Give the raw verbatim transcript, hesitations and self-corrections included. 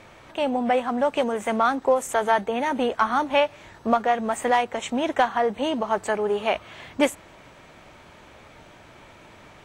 के मुंबई हमलों के मुल्जिमान को सजा देना भी अहम है, मगर मसला कश्मीर का हल भी बहुत जरूरी है, जिस